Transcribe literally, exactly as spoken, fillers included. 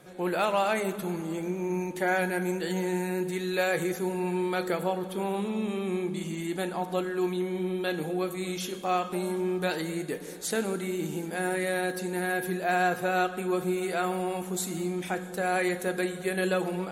قل أرأيتم إن كان من عند الله ثم كفرتم به من أضل ممن هو في شقاق بعيد سنريهم آياتنا في الآفاق وفي أنفسهم حتى يتبين لهم